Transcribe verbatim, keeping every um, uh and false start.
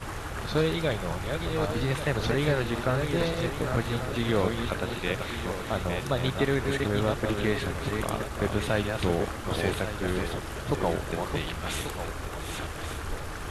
それ以外の値上げはビジネスタイム、それ以外の時間で、えっと、個人事業の形で、あの、まあ、似てるんですけど、ウェブアプリケーションとか、ウェブサイトの制作とかを行っています。